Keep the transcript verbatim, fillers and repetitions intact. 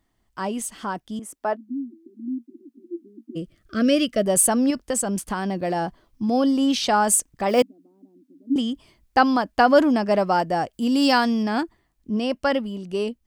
ice ಹಾಕಿ ಸ್ಪರ್ಧೆಯಲ್ಲಿ ಬೆಳ್ಳಿ ಪದಕ ವಿಜೇತೆ ಅಮೆರಿಕದ ಸಂಯುಕ್ತ ಸಂಸ್ಥಾನಗಳ ಮೋಲ್ಲಿ ಶಾಸ್ ಕಳೆದ ವಾರಾಂತ್ಯದಲ್ಲಿ ತಮ್ಮ ತವರು ನಗರವಾದ ಇಲಿನಾಯ್‌ನ ನೇಪರ್ವಿಲ್‌ಗೆ